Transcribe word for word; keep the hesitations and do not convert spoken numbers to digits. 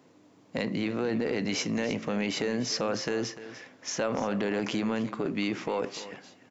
and even the additional information sources, some of the documents could be forged.